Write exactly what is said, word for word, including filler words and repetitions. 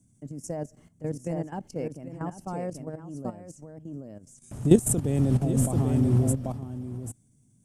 who says there's been an uptick in house fires where he lives. This abandoned home behind me was behind me was